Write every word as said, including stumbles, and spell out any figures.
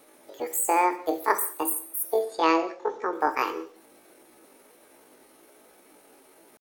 curseur des forces spéciales contemporaines.